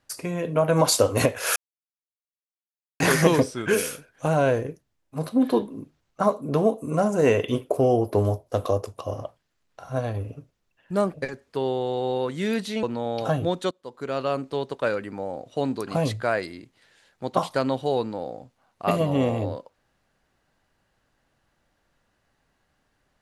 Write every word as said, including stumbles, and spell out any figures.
つけられましたね。そうそうっすよね。はい。もともと、な、どう、なぜ行こうと思ったかとか。はい。なんか、えっと、友人のはい。もうちょっとクララン島とかよりも本土にはい。近い、もっとあ、北の方の、えあえ、の、